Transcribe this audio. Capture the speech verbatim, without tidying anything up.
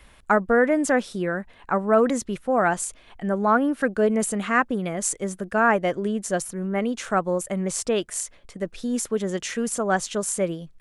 Our burdens are here, our road is before us, and the longing for goodness and happiness is the guide that leads us through many troubles and mistakes to the peace which is a true celestial city.